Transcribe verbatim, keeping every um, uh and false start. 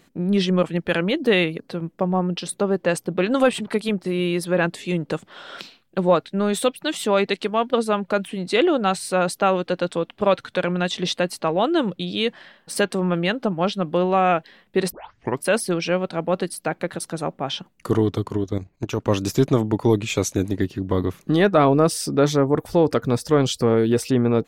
нижнем уровне пирамиды, это, по-моему, джестовые тесты были, ну, в общем, каким-то из вариантов юнитов. Вот, ну и, собственно, все. И таким образом, к концу недели у нас стал вот этот вот прод, который мы начали считать эталонным, и с этого момента можно было перестать процесс и уже вот работать так, как рассказал Паша. Круто, круто. Ну что, Паш, действительно в бэклоге сейчас нет никаких багов? Нет, а у нас даже workflow так настроен, что если именно